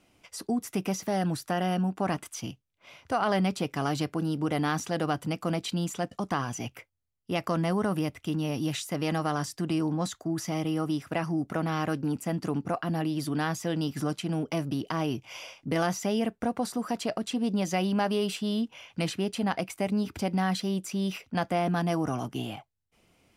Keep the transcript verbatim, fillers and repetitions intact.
Z úcty ke svému starému poradci. To ale nečekala, že po ní bude následovat nekonečný sled otázek. Jako neurovědkyně, jež se věnovala studiu mozků sériových vrahů pro Národní centrum pro analýzu násilných zločinů F B I, byla Sayre pro posluchače očividně zajímavější než většina externích přednášejících na téma neurologie.